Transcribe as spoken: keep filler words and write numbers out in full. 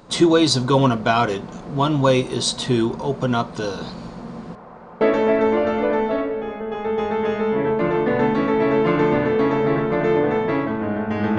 two ways of going about it. One way is to open up the